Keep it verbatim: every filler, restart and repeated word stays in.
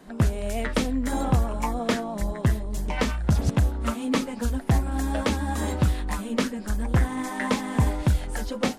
If you know, I ain't even gonna front, I ain't even gonna lie. Such a